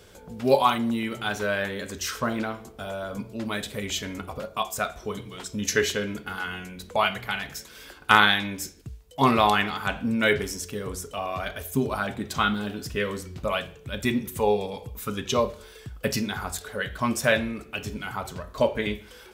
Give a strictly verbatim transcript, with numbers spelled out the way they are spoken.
What I knew as a, as a trainer, um, all my education up, at, up to that point was nutrition and biomechanics. And online, I had no business skills. Uh, I thought I had good time management skills, but I, I didn't for, for the job. I didn't know how to create content. I didn't know how to write copy.